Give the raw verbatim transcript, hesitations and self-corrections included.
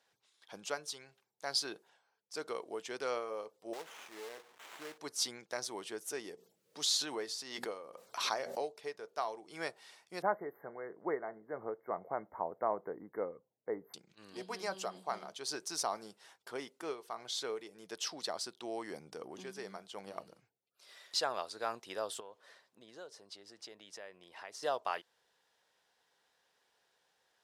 很专精，但是这个我觉得博学虽不精，但是我觉得这也不失为是一个还 OK 的道路，因为因为它可以成为未来你任何转换跑道的一个背景，嗯、也不一定要转换啦，嗯、就是至少你可以各方涉猎，你的触角是多元的，我觉得这也蛮重要的。嗯、像老师刚刚提到说，你热忱其实是建立在你还是要把